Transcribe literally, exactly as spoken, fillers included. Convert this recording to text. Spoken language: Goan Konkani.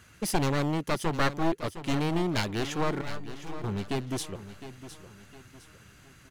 सिनेमांनी ताचो बापूय अक्किनेनी नागेश्वर भुमिकेत दिसलो.